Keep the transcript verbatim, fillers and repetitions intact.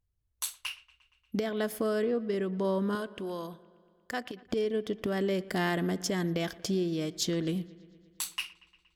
Dek lapori obedo bor ma otwo ka kitedo tutwalle i kare ma can dek tye i acoli.